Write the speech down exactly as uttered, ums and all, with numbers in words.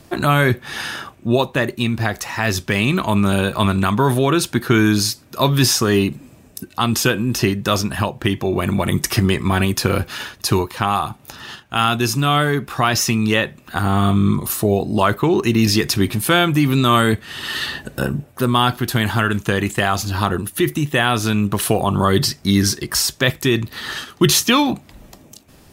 I don't know what that impact has been on the on the number of orders, because obviously uncertainty doesn't help people when wanting to commit money to to a car. Uh, there's no pricing yet um, for local. It is yet to be confirmed, even though uh, the mark between one hundred thirty thousand to one hundred fifty thousand before on-roads is expected, which still